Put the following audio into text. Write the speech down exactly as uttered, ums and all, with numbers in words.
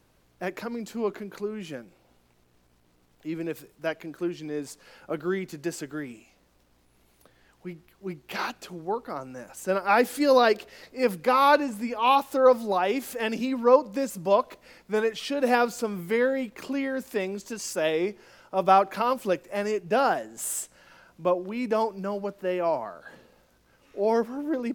at coming to a conclusion, even if that conclusion is agree to disagree. We we got to work on this. And I feel like if God is the author of life and he wrote this book, then it should have some very clear things to say about conflict, and it does. But we don't know what they are. Or we're really